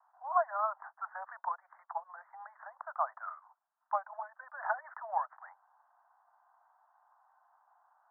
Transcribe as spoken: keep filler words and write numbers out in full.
Why on earth does everybody keep on making me think that I do, by the way they behave towards me?